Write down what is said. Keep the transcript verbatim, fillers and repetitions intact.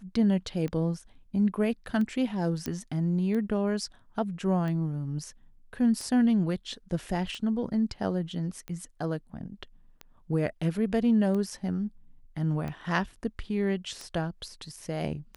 dinner tables in great country houses and near doors of drawing rooms, concerning which the fashionable intelligence is eloquent, where everybody knows him, and where half the peerage stops to say,